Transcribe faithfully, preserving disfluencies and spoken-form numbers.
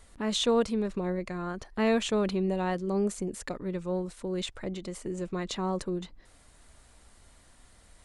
I assured him of my regard. I assured him that I had long since got rid of all the foolish prejudices of my childhood.